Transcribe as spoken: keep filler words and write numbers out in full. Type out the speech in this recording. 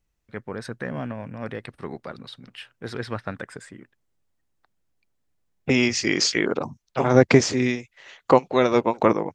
Que por ese tema no, no habría que preocuparnos mucho. Eso es bastante accesible. Sí, sí, sí, bro. La verdad que sí, concuerdo, concuerdo.